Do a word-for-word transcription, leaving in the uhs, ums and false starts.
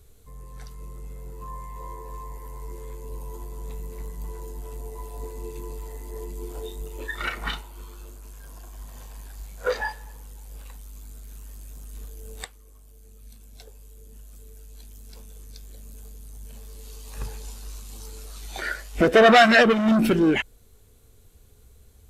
يا ترى بقى نقابل مين في ال